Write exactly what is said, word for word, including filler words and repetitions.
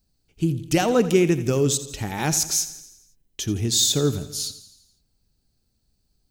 He delegated those tasks to his servants.